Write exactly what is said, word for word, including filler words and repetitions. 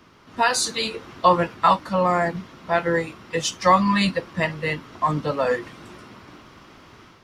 Capacity of an alkaline battery is strongly dependent on the load.